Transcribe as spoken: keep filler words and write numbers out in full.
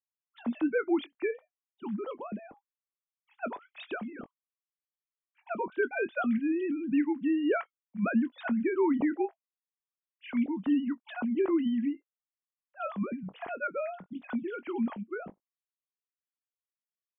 칠백오십 개 정도라고 하네요. 스타벅스 시장이요. 스타벅스 발상지인 미국이 약 만 육천 개로 일 위, 중국이 육천 개로 이 위, 다음은 캐나다가 이천 개가 조금 넘고요.